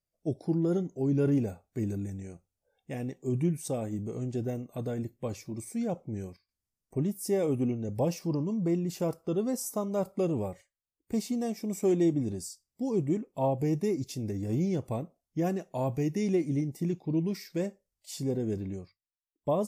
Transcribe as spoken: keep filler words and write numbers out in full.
okurların oylarıyla belirleniyor. Yani ödül sahibi önceden adaylık başvurusu yapmıyor. Polizia ödülüne başvurunun belli şartları ve standartları var. Peşinden şunu söyleyebiliriz. Bu ödül A B D içinde yayın yapan, yani A B D ile ilintili kuruluş ve kişilere veriliyor. Bazı